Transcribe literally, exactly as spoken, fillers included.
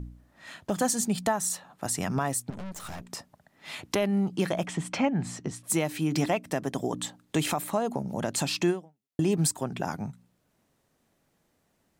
Doch das ist nicht das, was sie am meisten umtreibt. Denn ihre Existenz ist sehr viel direkter bedroht, durch Verfolgung oder Zerstörung der Lebensgrundlagen.